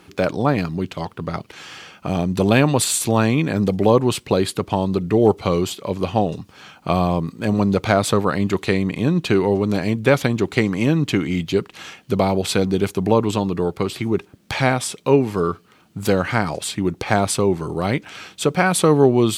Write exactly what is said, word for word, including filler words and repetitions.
that lamb we talked about. Um, the lamb was slain, and the blood was placed upon the doorpost of the home. Um, and when the Passover angel came into, or when the death angel came into Egypt, the Bible said that if the blood was on the doorpost, he would pass over their house. He would pass over, right? So Passover was